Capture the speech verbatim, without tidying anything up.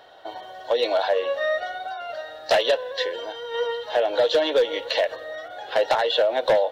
我認為係第一團啦，係能夠將呢個粵劇係帶上一個